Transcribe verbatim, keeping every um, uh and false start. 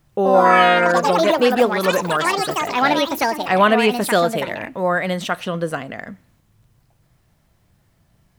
Or they'll get maybe a little bit more specific. I want to be a facilitator. I want to be a facilitator or an instructional designer.